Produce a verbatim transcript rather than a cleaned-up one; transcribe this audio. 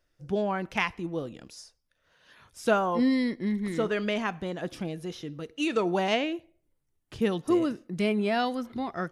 born Kathy Williams. So, mm-hmm. so there may have been a transition, but either way, killed Who it. was Danielle was born or